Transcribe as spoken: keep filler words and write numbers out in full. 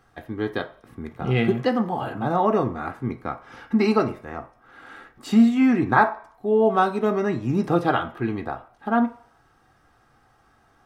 말씀드렸지 않습니까? 예. 그때는 뭐 얼마나 어려움이 많았습니까? 근데 이건 있어요. 지지율이 낮고 막 이러면은 일이 더 잘 안 풀립니다. 사람이